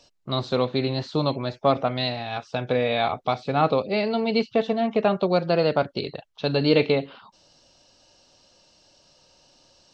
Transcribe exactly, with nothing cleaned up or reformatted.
non se lo fili nessuno, come sport a me ha sempre appassionato e non mi dispiace neanche tanto guardare le partite. C'è da dire che